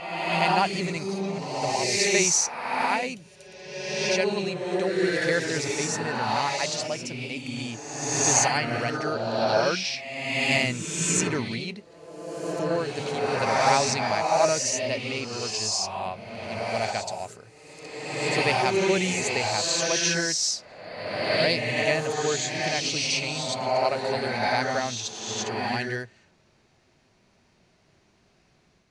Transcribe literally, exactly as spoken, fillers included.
and not even include the model's face. I generally don't really care if there's a face in it or not. I just like to make the design render large and easy to read for the people that are browsing my products that may purchase um, you know, what I've got to offer. So they have hoodies, they have sweatshirts, right? And again, of course, you can actually change the product color in the background, just, just a reminder.